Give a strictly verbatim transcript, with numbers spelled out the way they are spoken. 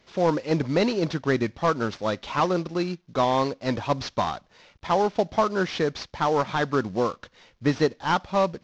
platform and many integrated partners like Calendly, Gong, and HubSpot. Powerful partnerships power hybrid work. Visit app hub